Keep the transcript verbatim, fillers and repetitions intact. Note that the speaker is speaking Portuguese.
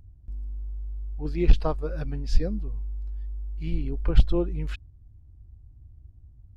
O dia estava amanhecendo? e o pastor investigou